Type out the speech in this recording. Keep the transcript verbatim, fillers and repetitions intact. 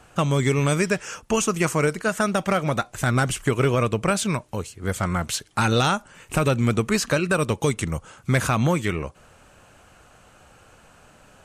χαμόγελο να δείτε πόσο διαφορετικά θα είναι τα πράγματα. Θα ανάψει πιο γρήγορα το πράσινο? Όχι, δεν θα ανάψει. Αλλά θα το αντιμετωπίσει καλύτερα το κόκκινο. Με χαμόγελο.